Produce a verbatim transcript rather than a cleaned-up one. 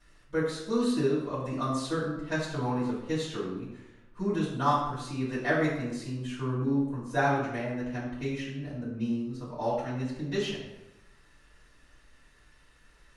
But exclusive of the uncertain testimonies of history, who does not perceive that everything seems to remove from savage man the temptation and the means of altering his condition?